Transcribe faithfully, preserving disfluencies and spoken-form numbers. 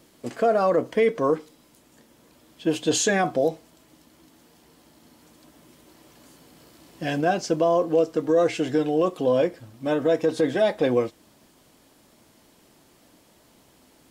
a cutout of paper, just a sample, and that's about what the brush is going to look like. Matter of fact, that's exactly what it's